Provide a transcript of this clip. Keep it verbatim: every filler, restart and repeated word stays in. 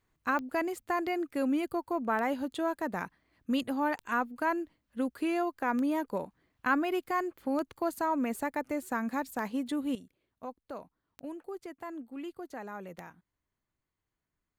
ᱟᱯᱷᱜᱟᱱᱤᱥᱛᱟᱱ ᱨᱮᱱ ᱠᱟᱹᱢᱤᱭᱟᱹ ᱠᱚᱠᱚ ᱵᱟᱰᱟᱭ ᱦᱚᱪᱚ ᱟᱠᱟᱫᱟ ᱢᱤᱫᱦᱚᱲ ᱟᱯᱷᱜᱟᱱ ᱨᱩᱠᱷᱤᱭᱟᱹᱣ ᱠᱟᱹᱢᱤᱭᱟᱹ ᱠᱚ ᱟᱢᱮᱨᱤᱠᱟᱱ ᱯᱷᱟᱹᱫᱽ ᱠᱚ ᱥᱟᱣ ᱢᱮᱥᱟ ᱠᱟᱛᱮ ᱥᱟᱸᱜᱷᱟᱨ ᱥᱟᱹᱦᱤᱡᱩᱦᱤᱭ ᱚᱠᱛᱚ ᱩᱱᱠᱩ ᱪᱮᱛᱟᱱ ᱜᱩᱞᱤ ᱠᱚ ᱪᱟᱞᱟᱣ ᱞᱮᱫᱟ ᱾